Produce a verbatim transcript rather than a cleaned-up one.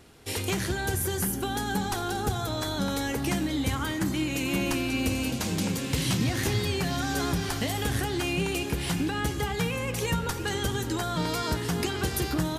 إخلاص الصبر كامل اللي عندي يا خليا أنا خليك بعد عليك يوم قبل غدوة قلبتك